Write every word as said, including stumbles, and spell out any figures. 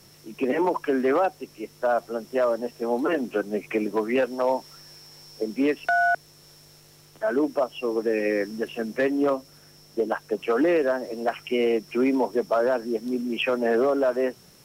Y creemos que el debate que está planteado en este momento, en el que el gobierno empieza la lupa sobre el desempeño de las petroleras, en las que tuvimos que pagar diez mil millones de dólares